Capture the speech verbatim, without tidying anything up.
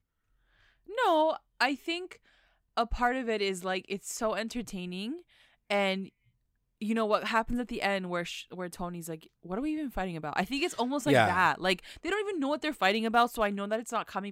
No, I think a part of it is like it's so entertaining, and you know what happens at the end where sh- where Tony's like, what are we even fighting about? I think it's almost like yeah. that. Like they don't even know what they're fighting about, so I know that it's not coming